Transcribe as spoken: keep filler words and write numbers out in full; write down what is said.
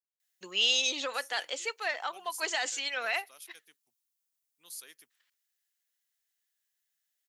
Do Índio, batalha. É sempre tipo, alguma coisa assim, não é? Acho que é tipo. Não sei, tipo.